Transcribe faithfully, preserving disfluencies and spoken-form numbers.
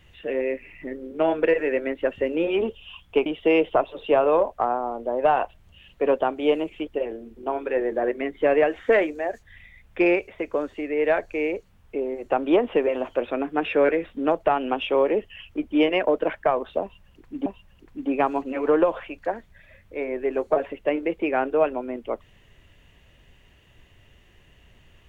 eh, el nombre de demencia senil, que dice es asociado a la edad, pero también existe el nombre de la demencia de Alzheimer, que se considera que eh, también se ve en las personas mayores, no tan mayores, y tiene otras causas, digamos, neurológicas, eh, de lo cual se está investigando al momento actual.